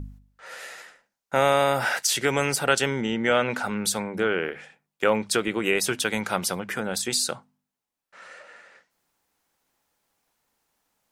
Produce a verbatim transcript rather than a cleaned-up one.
아, 지금은 사라진 미묘한 감성들, 영적이고 예술적인 감성을 표현할 수 있어.